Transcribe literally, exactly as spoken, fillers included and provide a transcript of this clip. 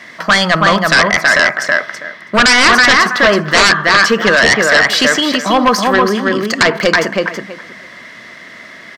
playing a playing Mozart, a Mozart excerpt. excerpt. When I asked, when her, I asked to her to play that, that particular, particular excerpt, excerpt, she seemed, she seemed almost, almost relieved. relieved. I picked, I picked